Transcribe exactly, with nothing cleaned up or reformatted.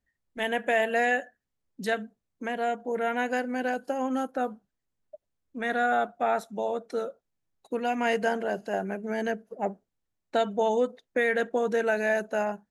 मैंने पहले, जब मेरा पुराना घर में रहता हूँ ना, तब मेरा पास बहुत खुला मैदान रहता है। मैं मैंने अब तब बहुत पेड़ पौधे लगाया था।